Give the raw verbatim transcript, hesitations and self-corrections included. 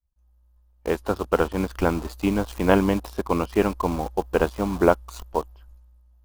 Estas operaciones clandestinas finalmente se conocieron como Operación Black Spot.